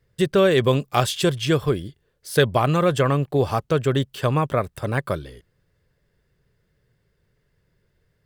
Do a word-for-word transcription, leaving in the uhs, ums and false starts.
ଚିତ ଏବଂ ଆଶ୍ଚର୍ଯ୍ୟ ହୋଇ ସେ ବାନର ଜଣଙ୍କୁ ହାତଯୋଡ଼ି କ୍ଷମା ପ୍ରାର୍ଥନା କଲେ ।